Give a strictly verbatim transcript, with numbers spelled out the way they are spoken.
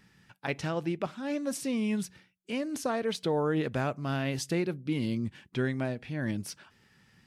I tell the behind-the-scenes insider story about my state of being during my appearance